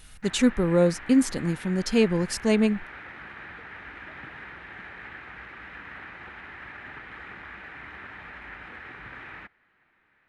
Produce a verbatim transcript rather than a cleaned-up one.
The trooper rose instantly from the table, exclaiming,